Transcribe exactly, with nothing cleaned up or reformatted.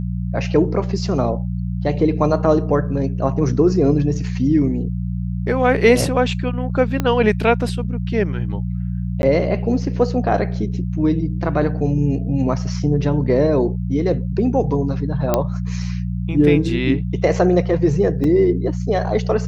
acho que é O Profissional, que é aquele com a Natalie Portman, ela tem uns doze anos nesse filme. Eu, esse é. eu acho que eu nunca vi, não. Ele trata sobre o quê, meu irmão? É, é como se fosse um cara que, tipo, ele trabalha como um, um assassino de aluguel, e ele é bem bobão na vida real. Entendi. E, ele, e tem essa mina que é a vizinha dele, e assim, a, a história